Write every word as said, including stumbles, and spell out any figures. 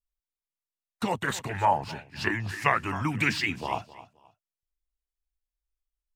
Quand est-ce qu'on mange? J'ai une faim de loup de givre.